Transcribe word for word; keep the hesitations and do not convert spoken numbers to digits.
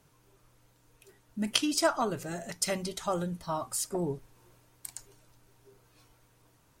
Makita Oliver attended Holland Park School.